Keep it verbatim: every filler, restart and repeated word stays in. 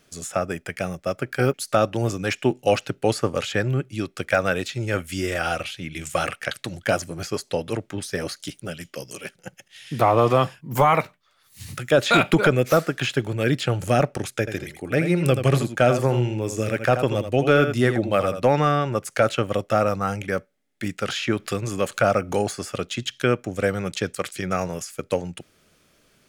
засада и така нататък. Става дума за нещо още по-съвършено и от така наречения ви ей ар или вар, както му казваме с Тодор по-селски, нали, Тодоре? Да, да, да. Вар. Така че от тук нататък ще го наричам вар, простете ми, колеги. Набързо казвам за ръката на Бога Диего Марадона, надскача вратаря на Англия Питър Шилтън, за да вкара гол с ръчичка по време на четвъртфинал на световното